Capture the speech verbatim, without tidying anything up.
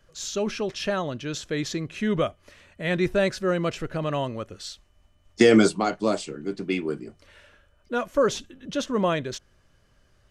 social challenges facing Cuba. Andy, thanks very much for coming on with us. Tim, it's my pleasure. Good to be with you. Now, first, just remind us,